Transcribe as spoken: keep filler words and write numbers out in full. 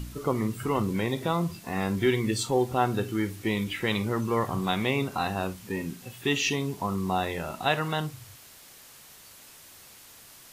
coming through on the main account, and during this whole time that we've been training Herblore on my main, I have been fishing on my uh, Ironman.